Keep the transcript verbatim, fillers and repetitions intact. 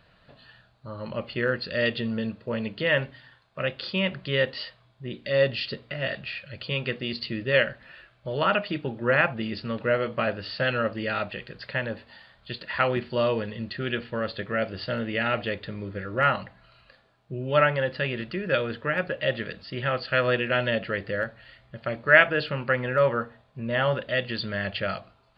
Um, up here it's edge and midpoint again, but I can't get the edge to edge. I can't get these two there. Well, a lot of people grab these and they'll grab it by the center of the object. It's kind of just how we flow and intuitive for us to grab the center of the object to move it around. What I'm going to tell you to do though is grab the edge of it. See how it's highlighted on edge right there? If I grab this one, bringing it over, now the edges match up.